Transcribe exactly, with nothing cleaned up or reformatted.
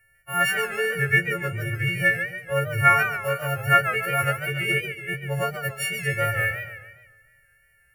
बहुत अच्छी जगह है।